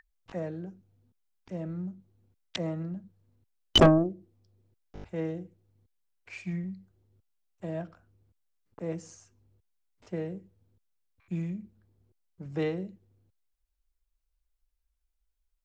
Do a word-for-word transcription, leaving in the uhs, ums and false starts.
L, M, N, O, P, Q, R, S, T, U, V,